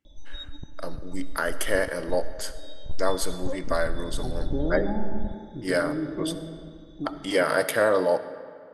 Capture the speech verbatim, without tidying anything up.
Um, we I Care a Lot. That was a movie by Rosamund. I, yeah, Ros- yeah, I Care a Lot.